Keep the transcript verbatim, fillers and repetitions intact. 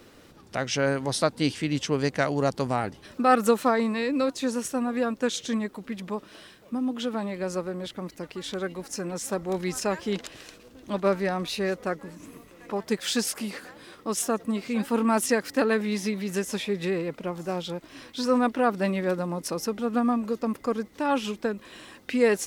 Także w ostatniej chwili człowieka uratowali. Bardzo fajny. No się zastanawiałam też, czy nie kupić, bo mam ogrzewanie gazowe. Mieszkam w takiej szeregówce na Stabłowicach i obawiałam się tak po tych wszystkich ostatnich informacjach w telewizji, widzę co się dzieje, prawda, że, że to naprawdę nie wiadomo co. Co prawda mam go tam w korytarzu, ten piec,